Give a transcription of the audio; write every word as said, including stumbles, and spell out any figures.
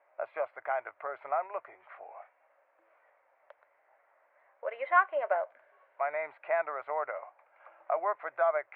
That's just the kind of person I'm looking for. What are you talking about? My name's Candaris Ordo. I work for Davik